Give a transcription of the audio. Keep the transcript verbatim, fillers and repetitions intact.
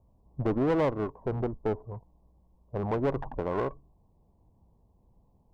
Debido a la reducción del peso, el muelle recuperador